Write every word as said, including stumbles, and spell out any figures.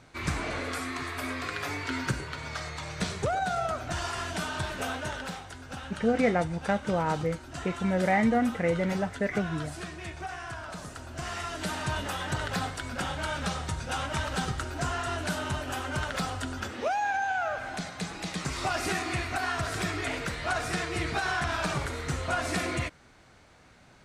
Vittorio è l'avvocato Abe, che come Brandon crede nella ferrovia.